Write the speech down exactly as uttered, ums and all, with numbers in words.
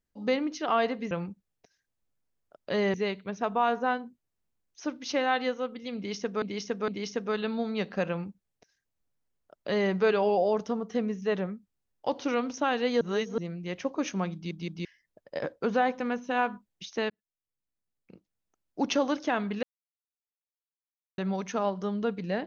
Benim için ayrı bir e, zevk. Mesela bazen sırf bir şeyler yazabileyim diye işte böyle işte böyle işte böyle mum yakarım. E, böyle o ortamı temizlerim. Otururum sadece yazı yazayım diye. Çok hoşuma gidiyor. E, özellikle mesela işte uç alırken bile, uç aldığımda bile